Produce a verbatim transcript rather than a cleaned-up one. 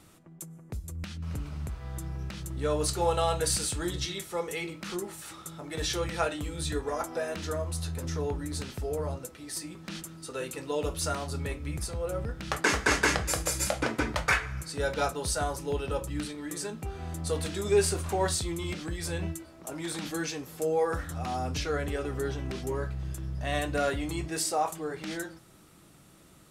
Yo, what's going on? This is Regi from eighty proof. I'm going to show you how to use your Rock Band drums to control Reason four on the P C so that you can load up sounds and make beats and whatever. See, I've got those sounds loaded up using Reason. So to do this, of course, you need Reason. I'm using version four. Uh, I'm sure any other version would work. And uh, you need this software here.